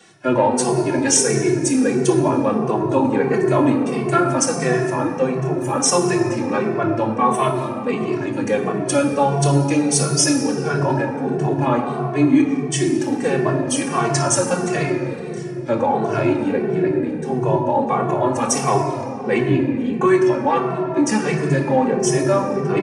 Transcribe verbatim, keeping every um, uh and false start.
香港從二零一四年佔領中環運動到二零一九年期間發生嘅反對逃犯修訂條例運動爆發，李怡喺佢嘅文章當中經常聲援香港嘅本土派，並與傳統嘅民主派產生分歧。香港喺二零二零年通過港版國安法之後，李怡移居台灣，並且喺佢嘅個人社交媒體